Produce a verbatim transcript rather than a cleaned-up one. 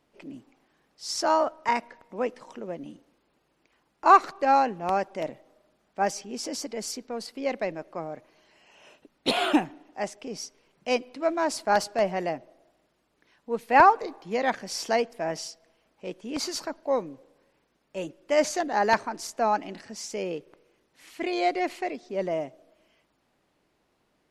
nie, sal ek nooit glo nie. Agt dae later was Jesus se disippels weer by mekaar. Ekskuus. En Thomas was by hulle. Hoewel die deure gesluit was, het Jesus gekom en tussen hulle gaan staan en gesê, vrede vir julle.